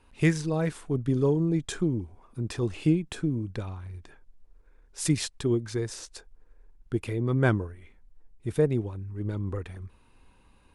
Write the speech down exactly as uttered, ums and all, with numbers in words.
His life would be lonely too, until he too died, ceased to exist, became a memory, if anyone remembered him.